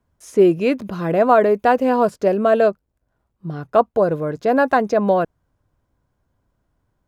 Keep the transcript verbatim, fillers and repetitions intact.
सेगीत भाडें वाडयतात हे हॉस्टेल मालक. म्हाका परवडचें ना तांचें मोल.